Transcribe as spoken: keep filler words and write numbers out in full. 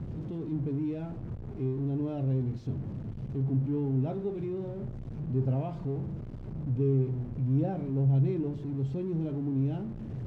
Esto impedía eh, una nueva reelección. Él cumplió un largo periodo de trabajo, de guiar los anhelos y los sueños de la comunidad